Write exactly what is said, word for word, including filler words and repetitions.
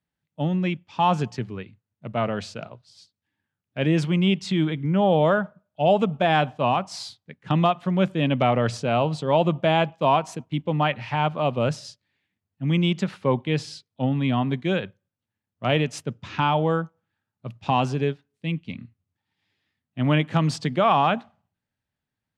only positively about ourselves. That is, we need to ignore all the bad thoughts that come up from within about ourselves, or all the bad thoughts that people might have of us, and we need to focus only on the good, right? It's the power of positive thinking. And when it comes to God,